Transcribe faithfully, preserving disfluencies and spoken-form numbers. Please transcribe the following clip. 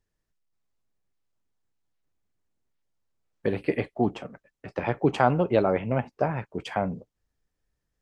Pero es que escúchame, estás escuchando y a la vez no estás escuchando.